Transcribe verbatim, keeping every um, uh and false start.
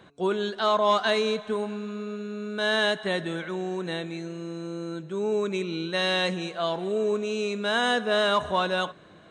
قل أرأيتم ما تدعون من دون الله أروني ماذا خلق